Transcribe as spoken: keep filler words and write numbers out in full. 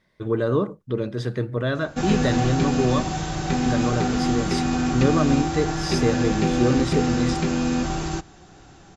regulador durante esa temporada y Daniel Noboa ganó la presidencia. Nuevamente se religió en ese, en ese